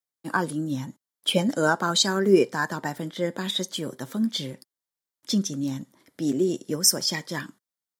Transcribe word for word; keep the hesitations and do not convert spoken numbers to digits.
二零二零年全额报销率达到 百分之八十九 的峰值，近几年比例有所下降。